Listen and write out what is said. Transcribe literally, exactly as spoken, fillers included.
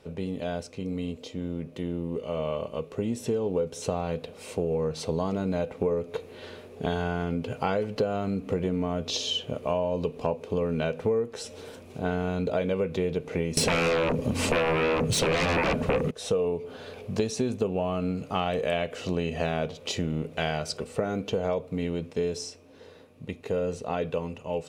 been asking me to do a, a pre-sale website for Solana network, and I've done pretty much all the popular networks, and I never did a pre-sale for Solana network. So this is the one I actually had to ask a friend to help me with this, because I don't often